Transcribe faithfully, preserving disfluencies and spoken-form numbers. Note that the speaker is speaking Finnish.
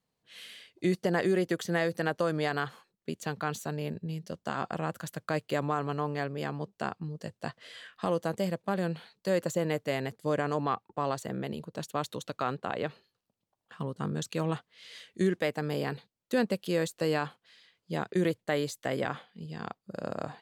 yhtenä yrityksenä, yhtenä toimijana pizzan kanssa niin, niin tota, ratkaista kaikkia maailman ongelmia, mutta, mutta että halutaan tehdä paljon töitä sen eteen, että voidaan oma palasemme niin kuin tästä vastuusta kantaa ja halutaan myöskin olla ylpeitä meidän työntekijöistä ja, ja yrittäjistä ja, ja ö,